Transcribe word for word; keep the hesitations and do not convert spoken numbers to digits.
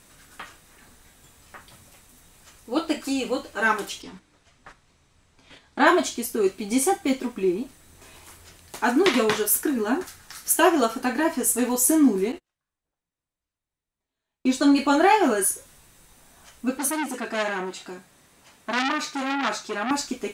Вот такие вот рамочки. Рамочки стоят пятьдесят пять рублей. Одну я уже вскрыла, вставила фотографию своего сынули. И что мне понравилось, вы посмотрите, какая рамочка. Ромашки, ромашки, ромашки такие.